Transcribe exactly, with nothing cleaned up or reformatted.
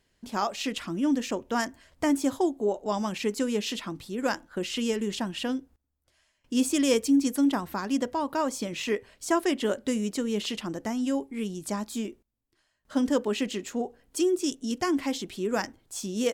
调是常用的手段，但其后果往往是就业市场疲软和失业率上升。一系列经济增长乏力的报告显示，消费者对于就业市场的担忧日益加剧。亨特博士指出，经济一旦开始疲软，企业